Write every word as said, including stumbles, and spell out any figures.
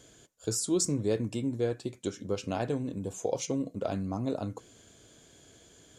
Ressourcen werden gegenwärtig durch Überschneidungen in der Forschung und einen Mangel an